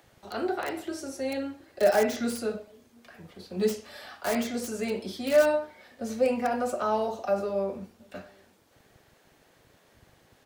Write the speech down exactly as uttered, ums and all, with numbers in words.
Andere Einflüsse sehen, äh, Einschlüsse, Einflüsse nicht, Einschlüsse sehen hier, deswegen kann das auch, also